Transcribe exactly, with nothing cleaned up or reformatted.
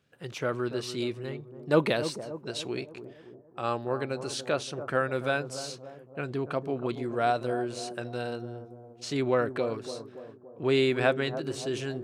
and Trevor this evening. No guest this week. Um, we're going to discuss some current events. Going to do a couple Would You Rathers and then see where it goes. We have made the decision